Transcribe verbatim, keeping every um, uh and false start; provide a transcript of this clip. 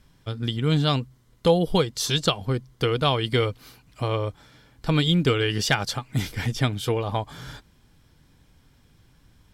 呃，理论上都会迟早会得到一个呃他们应得的一个下场，应该这样说了哈。